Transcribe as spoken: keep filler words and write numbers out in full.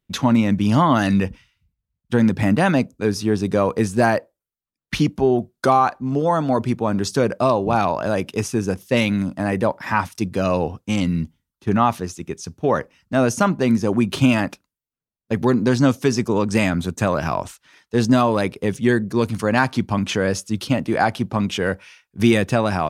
twenty and beyond during the pandemic those years ago is that people got more and more people understood, oh, wow, like this is a thing and I don't have to go in to an office to get support. Now, there's some things that we can't, like we're, there's no physical exams with telehealth. There's no, like, if you're looking for an acupuncturist, you can't do acupuncture via telehealth.